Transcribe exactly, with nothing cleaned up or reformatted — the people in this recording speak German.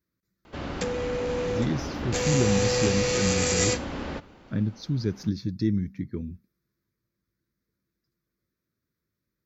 Sie ist für viele Moslems in der Welt eine zusätzliche Demütigung.